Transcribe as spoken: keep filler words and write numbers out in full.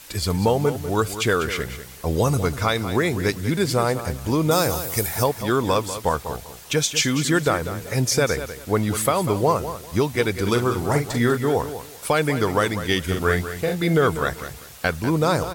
is a moment worth cherishing. A one-of-a-kind ring that you design at Blue Nile can help your love sparkle. Just choose your diamond and setting. When you found the one, you'll get it delivered right to your door. Finding the right engagement ring can be nerve-wracking. At Blue Nile,